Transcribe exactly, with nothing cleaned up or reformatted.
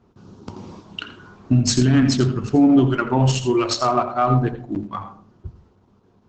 Un silenzio profondo gravò sulla sala calda e cupa.